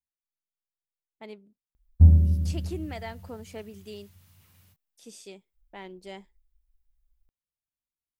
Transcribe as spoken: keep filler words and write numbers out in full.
Hani çekinmeden konuşabildiğin kişi bence.